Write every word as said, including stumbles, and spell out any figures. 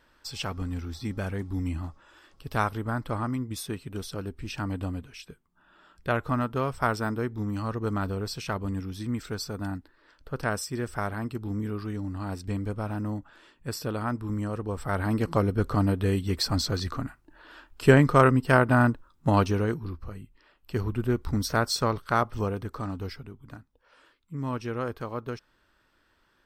شبانه روزی برای بومی‌ها که تقریباً تا همین بیست و یک دو سال پیش هم ادامه داشته. در کانادا فرزندای بومی‌ها رو به مدارس شبانه روزی میفرستادن تا تأثیر فرهنگ بومی رو روی اونها از بین ببرن و اصطلاحاً بومی‌ها رو با فرهنگ غالب کانادایی یکسان سازی کنن. کیا این کارو می‌کردند؟ مهاجرای اروپایی که حدود پانصد سال قبل وارد کانادا شده بودند. این مهاجرا اعتقاد داشت